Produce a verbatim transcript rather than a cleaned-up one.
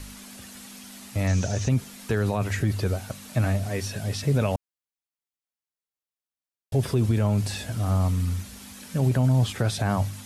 And I think there's a lot of truth to that. And I, I, I say that all. Hopefully we don't, um, you know, we don't all stress out